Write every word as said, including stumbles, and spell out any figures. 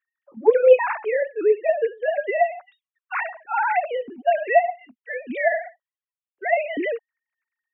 What do we have here? So we said the subject. I find is the subject right here. Right?